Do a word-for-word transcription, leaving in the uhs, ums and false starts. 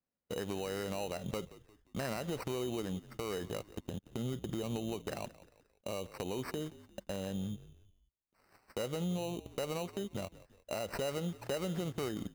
everywhere and all that. But man, I just really would encourage us to continue to be on the lookout of Colossus and seven, seven oh two? No, uh, seven, sevens and threes.